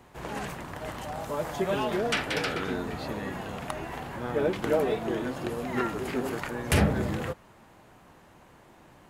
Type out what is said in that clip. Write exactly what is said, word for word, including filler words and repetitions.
Five chickens good? Yeah, that's good.